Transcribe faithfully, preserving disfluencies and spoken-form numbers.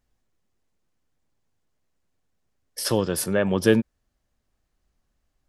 そうですね、もう全